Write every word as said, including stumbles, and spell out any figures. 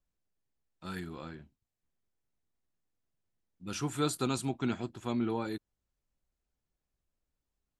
ايوه ايوه. بشوف يا اسطى ناس ممكن يحطوا، فاهم اللي هو ايه.